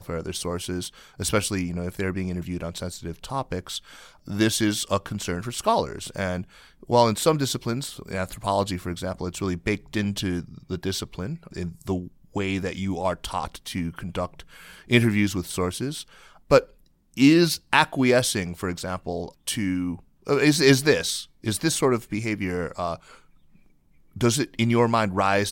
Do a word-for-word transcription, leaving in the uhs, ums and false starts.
for other sources, especially, you know, if they're being interviewed on sensitive topics. This is a concern for scholars. And while in some disciplines, anthropology, for example, it's really baked into the discipline in the way that you are taught to conduct interviews with sources, but is acquiescing, for example, to is is this is this sort of behavior? Uh, does it, in your mind, rise